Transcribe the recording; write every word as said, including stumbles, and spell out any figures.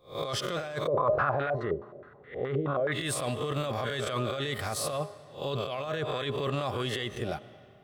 କଷ୍ଟଦାୟକ କଥା ହେଲା ଯେ ଏହି ନଈଟି ସମ୍ପୂର୍ଣ୍ଣ ଭାବେ ଜଙ୍ଗଲୀ ଘାସ ଓ ଦଳରେ ପରିପୂର୍ଣ୍ଣ ହୋଇଯାଇଥିଲା।